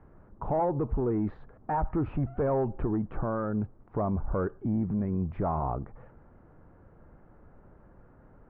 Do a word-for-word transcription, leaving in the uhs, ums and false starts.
called the police after she failed to return from her evening jog.